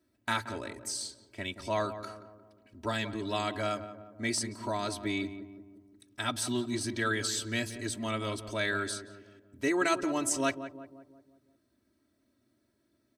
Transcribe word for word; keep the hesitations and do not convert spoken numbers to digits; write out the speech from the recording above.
accolades. Kenny Clark, Brian Bulaga, Mason Crosby, absolutely Zadarius Smith is one of those players. They were not the ones selected.